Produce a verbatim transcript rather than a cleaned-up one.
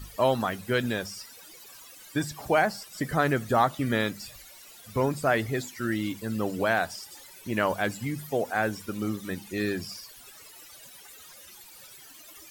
Oh my goodness. This quest to kind of document bonsai history in the West, you know, as youthful as the movement is,